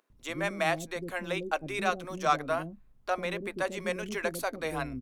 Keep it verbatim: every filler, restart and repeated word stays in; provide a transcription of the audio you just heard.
ਜੇ ਮੈਂ ਮੈਚ ਦੇਖਣ ਲਈ ਅੱਧੀ ਰਾਤ ਨੂੰ ਜਾਗਦਾ ਤਾਂ ਮੇਰੇ ਪਿਤਾ ਜੀ ਮੈਨੂੰ ਝਿੜਕ ਸਕਦੇ ਹਨ।